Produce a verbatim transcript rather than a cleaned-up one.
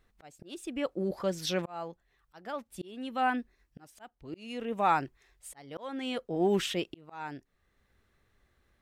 Во сне себе ухо сживал, а Галтень Иван, носопыр Иван, соленые уши Иван.